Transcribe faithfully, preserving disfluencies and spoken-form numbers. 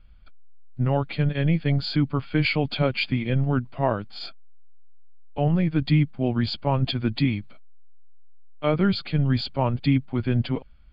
Nor can anything superficial touch the inward parts. Only the deep will respond to the deep. Others can respond deep within to